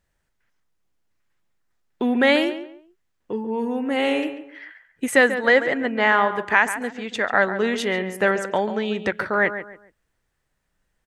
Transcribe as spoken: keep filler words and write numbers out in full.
Ume, ume. He says, live in the now. The past and the future are illusions. There is only the current